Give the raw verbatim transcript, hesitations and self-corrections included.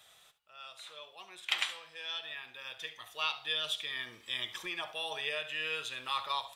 Uh, so I'm just going to go ahead and uh, take my flap disc and, and clean up all the edges and knock off